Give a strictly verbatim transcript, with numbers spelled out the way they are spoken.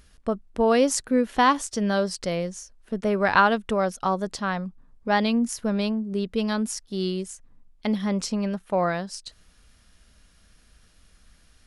But boys grew fast in those days, for they were out of doors all the time, running, swimming, leaping on skis, and hunting in the forest.